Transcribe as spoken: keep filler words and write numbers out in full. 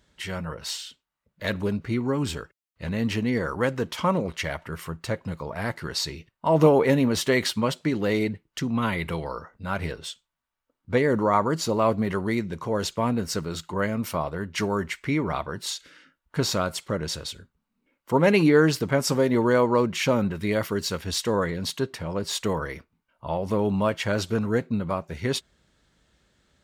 generous. Edwin P. Roser, an engineer, read the tunnel chapter for technical accuracy, although any mistakes must be laid to my door, not his. Bayard Roberts allowed me to read the correspondence of his grandfather, George P. Roberts, Cassatt's predecessor. For many years, the Pennsylvania Railroad shunned the efforts of historians to tell its story. Although much has been written about the history